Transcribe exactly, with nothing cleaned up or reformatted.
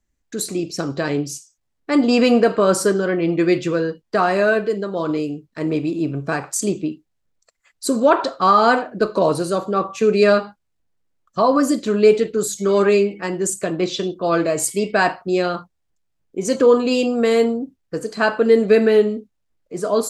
to sleep sometimes, and leaving the person or an individual tired in the morning and maybe even, in fact, sleepy. So what are the causes of nocturia? How is it related to snoring and this condition called as sleep apnea? Is it only in men? Does it happen in women? Is also